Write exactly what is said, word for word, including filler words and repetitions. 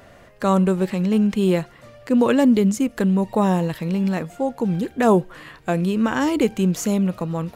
Còn đối với Khánh Linh thì cứ mỗi lần đến dịp cần mua quà là Khánh Linh lại vô cùng nhức đầu, nghĩ mãi để tìm xem là có món